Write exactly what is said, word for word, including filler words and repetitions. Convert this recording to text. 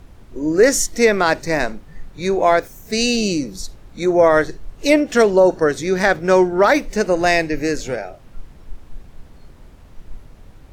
Listim atem. You are thieves. You are interlopers. You have no right to the land of Israel.